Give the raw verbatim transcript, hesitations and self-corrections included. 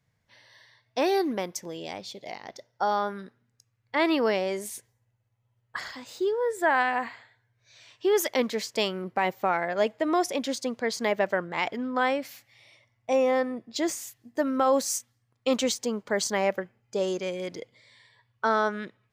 And mentally, I should add. Um, anyways, he was, uh, he was interesting by far. Like, the most interesting person I've ever met in life. And just the most interesting person I ever dated. Um,